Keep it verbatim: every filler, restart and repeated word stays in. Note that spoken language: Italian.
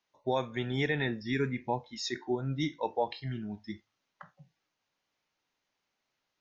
Può avvenire nel giro di pochi secondi o pochi minuti.